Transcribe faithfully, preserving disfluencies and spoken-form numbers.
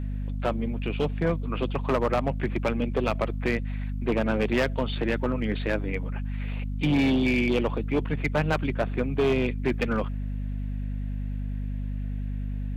también muchos socios. Nosotros colaboramos principalmente en la parte de ganadería con SERIA con la Universidad de Évora. Y el objetivo principal es la aplicación de, de tecnología